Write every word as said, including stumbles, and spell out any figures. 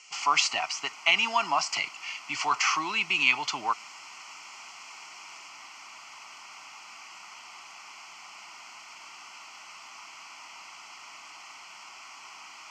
First steps that anyone must take before truly being able to work.